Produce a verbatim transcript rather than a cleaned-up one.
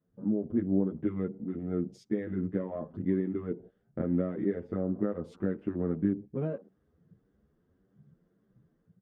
more people want to do it, then the standards go up to get into it. And uh, yeah, so I'm glad I scraped through when I did. Well, that